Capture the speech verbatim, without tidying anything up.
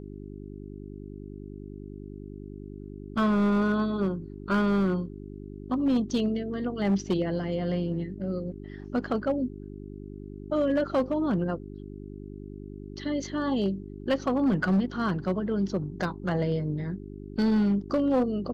เออเออก็มีจริงด้วยว่าโรงแรมสีอะไรอะไรอย่างเงี้ยเออแล้วเขาก็เออแล้วเขาก็เหมือนแบบใช่ใช่แล้วเขาก็เหมือนเขาไม่ผ่านเขาก็โดนส่งกลับอะไรอย่างเงี้ยอืมก็งงก็